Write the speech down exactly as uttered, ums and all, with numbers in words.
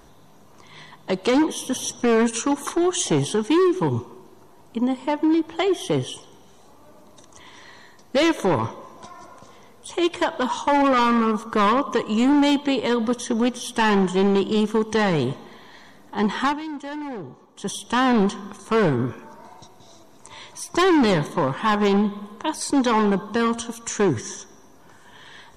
against the spiritual forces of evil in the heavenly places. Therefore, take up the whole armour of God, that you may be able to withstand in the evil day, and having done all, to stand firm. Stand therefore, having fastened on the belt of truth,